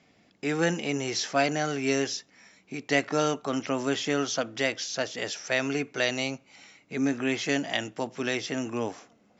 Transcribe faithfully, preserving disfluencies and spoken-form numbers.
Even in his final years he tackled controversial subjects such as family planning, immigration and population growth.